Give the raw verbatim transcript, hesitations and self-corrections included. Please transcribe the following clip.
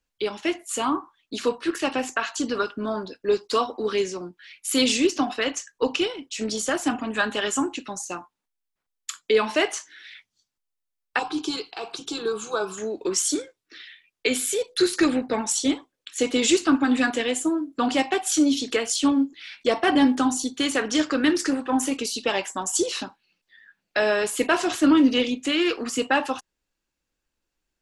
Et en fait, ça, il ne faut plus que ça fasse partie de votre monde, le tort ou raison. C'est juste, en fait, ok, tu me dis ça, c'est un point de vue intéressant que tu penses ça. Et en fait, appliquez, appliquez-le vous à vous aussi. Et si tout ce que vous pensiez, c'était juste un point de vue intéressant. Donc, il n'y a pas de signification, il n'y a pas d'intensité. Ça veut dire que même ce que vous pensez qui est super expansif, euh, ce n'est pas forcément une vérité ou ce n'est pas forcément